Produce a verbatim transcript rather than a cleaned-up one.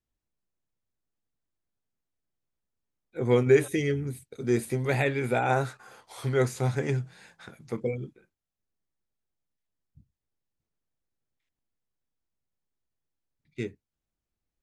Eu vou no The Sims. O The Sims vai realizar o meu sonho.